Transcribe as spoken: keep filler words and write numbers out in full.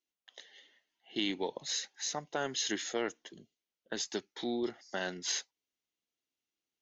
He was sometimes referred to as the poor man's